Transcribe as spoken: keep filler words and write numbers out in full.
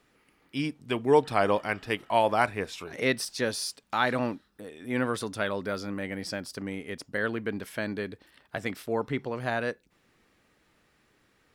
eat the world title and take all that history. It's just, I don't, the Universal title doesn't make any sense to me. It's barely been defended. I think four people have had it.